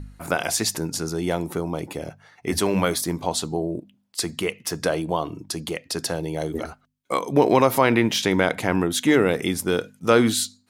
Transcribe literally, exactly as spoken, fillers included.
that assistance as a young filmmaker, it's almost impossible to get to day one, to get to turning over. Yeah. Uh, what, what I find interesting about Camera Obscura is that those